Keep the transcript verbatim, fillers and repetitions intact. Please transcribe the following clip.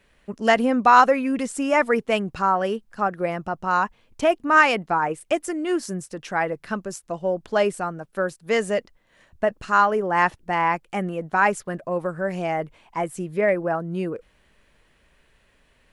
Let him bother you to see everything, Polly, called Grandpapa. Take my advice. It's a nuisance to try to compass the whole place on the first visit. But Polly laughed back, and the advice went over her head, as he very well knew it